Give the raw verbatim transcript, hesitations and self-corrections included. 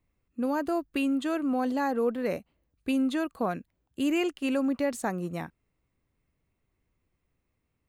ᱱᱚᱣᱟ ᱫᱚ ᱯᱤᱧᱡᱳᱨ ᱢᱚᱦᱚᱞᱞᱟ ᱨᱳᱰ ᱨᱮ ᱯᱤᱧᱡᱳᱨ ᱠᱷᱚᱱ ᱤᱨᱟᱹᱞ ᱠᱤᱞᱳᱢᱤᱴᱟᱨ ᱥᱟᱹᱜᱤᱧᱟ ᱾